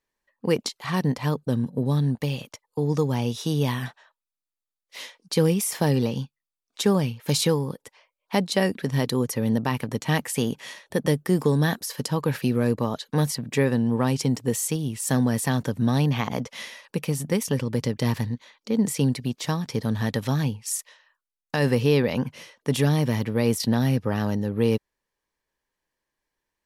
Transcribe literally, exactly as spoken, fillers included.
which hadn't helped them one bit all the way here. Joyce Foley, Joy for short, had joked with her daughter in the back of the taxi that the Google Maps photography robot must have driven right into the sea somewhere south of Minehead, because this little bit of Devon didn't seem to be charted on her device. Overhearing, the driver had raised an eyebrow in the rear